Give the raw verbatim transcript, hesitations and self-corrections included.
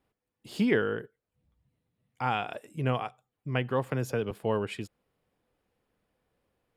here, uh, you know, my girlfriend has said it before where she's